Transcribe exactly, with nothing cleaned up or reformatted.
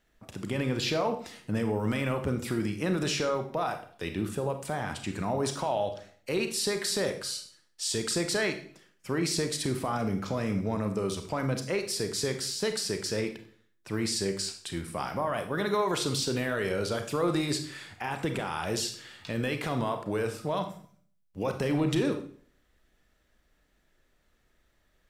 at the beginning of the show, and they will remain open through the end of the show, but they do fill up fast. You can always call eight six six, six six eight, three six two five and claim one of those appointments, eight six six, six six eight, three six two five. All right, we're going to go over some scenarios. I throw these at the guys, and they come up with, well, what they would do.